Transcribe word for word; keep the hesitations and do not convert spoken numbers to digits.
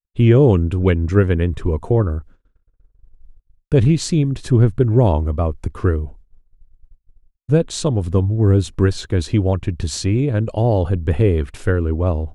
He owned, when driven into a corner, that he seemed to have been wrong about the crew, that some of them were as brisk as he wanted to see, and all had behaved fairly well.